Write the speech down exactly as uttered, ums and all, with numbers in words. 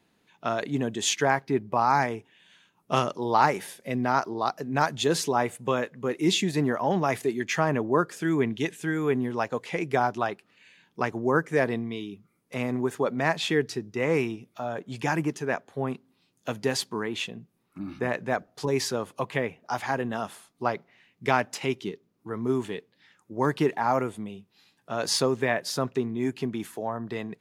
uh, you know, distracted by uh, life, and not li- not just life, but but issues in your own life that you're trying to work through and get through. And you're like, okay, God, like, like work that in me. And with what Matt shared today, uh, you got to get to that point of desperation, mm. that that place of, okay, I've had enough. Like, God, take it, remove it, work it out of me, uh, so that something new can be formed. And